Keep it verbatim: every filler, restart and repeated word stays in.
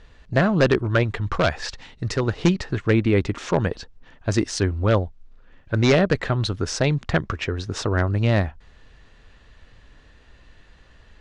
Now let it remain compressed until the heat has radiated from it, as it soon will, and the air becomes of the same temperature as the surrounding air.